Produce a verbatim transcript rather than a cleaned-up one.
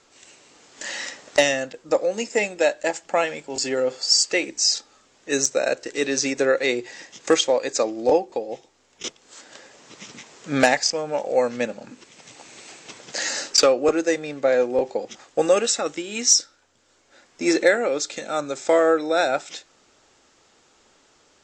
And the only thing that f prime equals zero states is that it is either a, first of all, it's a local maximum or minimum. So what do they mean by a local? Well, notice how these these arrows can, on the far left